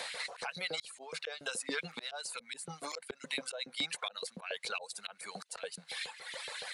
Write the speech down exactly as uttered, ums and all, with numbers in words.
kann mir nicht vorstellen, dass irgendwer es vermissen wird, wenn du dem seinen Genspann aus dem Wald klaust, in Anführungszeichen.